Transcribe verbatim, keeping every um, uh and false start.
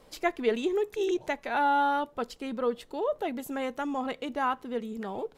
K vylíhnutí, tak uh, počkej broučku, tak bychom je tam mohli i dát vylíhnout.